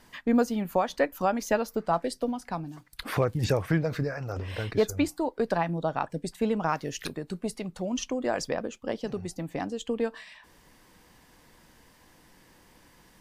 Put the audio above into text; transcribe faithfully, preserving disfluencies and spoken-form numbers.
wie man sich ihn vorstellt. Ich freue mich sehr, dass du da bist, Thomas Kamener. Freut mich auch. Vielen Dank für die Einladung. Dankeschön. Jetzt bist du Ö drei Moderator, bist viel im Radiostudio, du bist im Tonstudio als Werbesprecher, du bist im Fernsehstudio.